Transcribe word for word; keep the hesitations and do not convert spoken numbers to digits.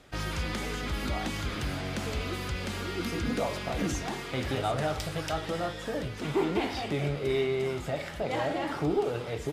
Sieht gut aus, beides. Habt ihr auch Herzliche Gratulation? Ich bin eh sechzehn, ja, ja. Cool.